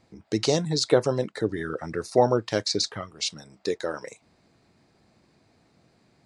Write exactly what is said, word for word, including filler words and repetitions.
began his government career under former Texas Congressman Dick Armey.